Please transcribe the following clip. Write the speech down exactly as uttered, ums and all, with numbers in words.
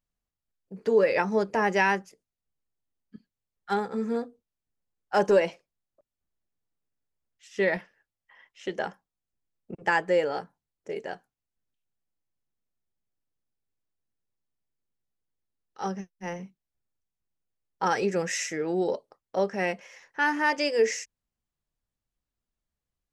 对，然后大家嗯嗯哼，呃，对，是是的，你答对了，对的。OK，啊，一种食物，OK，它它这个是